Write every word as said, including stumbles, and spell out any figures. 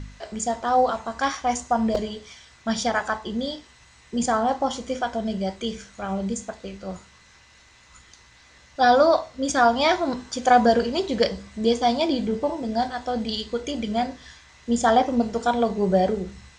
bisa tahu apakah respon dari masyarakat ini misalnya positif atau negatif, kurang lebih seperti itu. Lalu misalnya citra baru ini juga biasanya didukung dengan atau diikuti dengan misalnya pembentukan logo baru.